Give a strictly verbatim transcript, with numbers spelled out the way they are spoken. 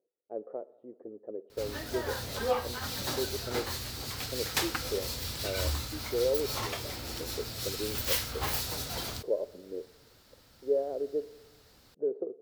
and perhaps you can kind of change with it. And there's a kind of, kind of future, uh, futurology in that, that's kind of interesting and quite often missed. Yeah, I mean, there's, there are sort of